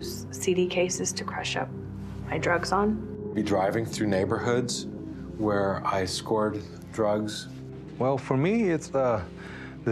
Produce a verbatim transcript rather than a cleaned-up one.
C D cases to crush up my drugs on. Be driving through neighborhoods where I scored drugs. Well, for me, it's the